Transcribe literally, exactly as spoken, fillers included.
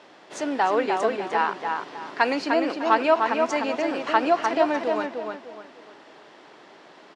쯤 나올 예정입니다. 강릉시는 광역, 방제기 등 방역 촬영을 동원